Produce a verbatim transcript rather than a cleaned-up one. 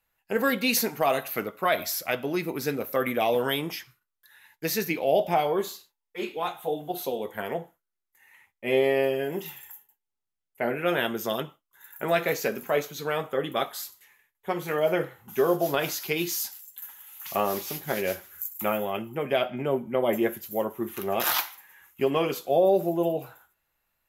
and a very decent product for the price. I believe it was in the thirty dollar range. This is the All Powers eight watt foldable solar panel, and found it on Amazon. And like I said, the price was around thirty bucks. Comes in a rather durable, nice case. Um, some kind of nylon. No doubt, no, no idea if it's waterproof or not. You'll notice all the little